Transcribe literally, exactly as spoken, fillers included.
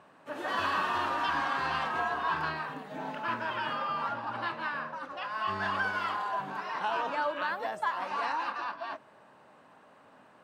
Jauh banget, Pak. Saya